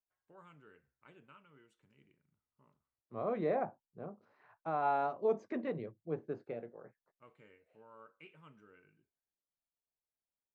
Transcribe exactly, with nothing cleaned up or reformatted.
four hundred. I did not know he was Canadian. Huh. Oh, yeah. No. Uh, let's continue with this category. Okay, for eight hundred.